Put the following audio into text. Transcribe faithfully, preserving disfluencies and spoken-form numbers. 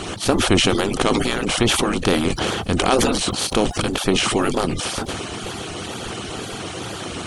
Some fishermen come here and fish for a day, and others stop and fish for a month.